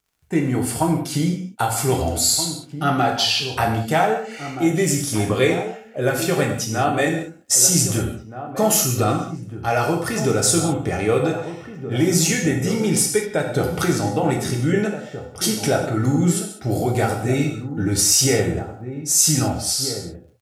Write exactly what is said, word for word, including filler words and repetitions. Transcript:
Temio Franchi à Florence. Un match amical et déséquilibré, la Fiorentina mène six deux. Quand soudain, à la reprise de la seconde période, les yeux des dix mille spectateurs présents dans les tribunes quittent la pelouse pour regarder le ciel. Silence.